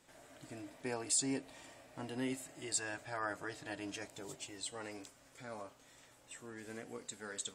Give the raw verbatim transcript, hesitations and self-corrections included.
You can barely see it. Underneath is a power over Ethernet injector, which is running power through the network to various devices.